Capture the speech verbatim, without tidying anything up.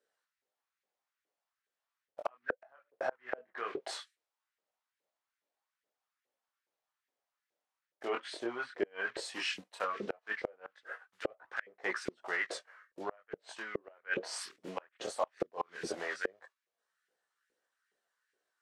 Um, have, have you had goats? Goat stew is good. You should uh, definitely try that. Duck pancakes is great. Rabbit stew, rabbits, like just off the bone, is amazing.